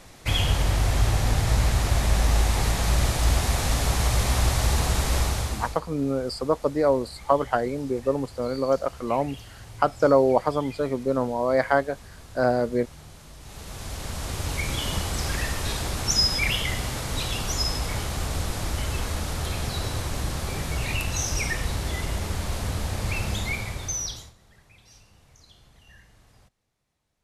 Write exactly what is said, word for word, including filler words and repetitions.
أعتقد إن الصداقة دي أو الصحاب الحقيقيين بيفضلوا مستمرين لغاية آخر العمر، حتى لو حصل مشاكل بينهم أو أي حاجة آآ بي